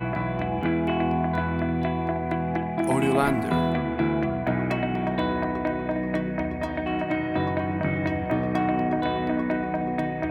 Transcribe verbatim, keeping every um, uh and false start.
Orlander.